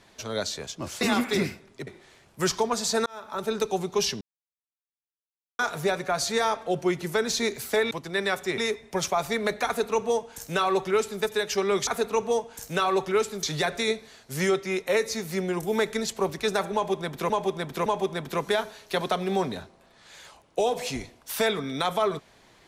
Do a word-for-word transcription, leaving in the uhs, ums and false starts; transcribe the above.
εργασίας. Είναι αυτή. Βρισκόμαστε σε ένα, αν θέλετε, κομβικό σημείο. Μια διαδικασία όπου η κυβέρνηση θέλει, από την έννοια αυτή, προσπαθεί με κάθε τρόπο να ολοκληρώσει την δεύτερη αξιολόγηση. Κάθε τρόπο να ολοκληρώσει την. Γιατί, διότι έτσι δημιουργούμε εκείνες τις προοπτικές να βγούμε από την Επιτροπή, από την Επιτροπή, από την Επιτροπή και από τα μνημόνια. Όποιοι θέλουν να βάλουν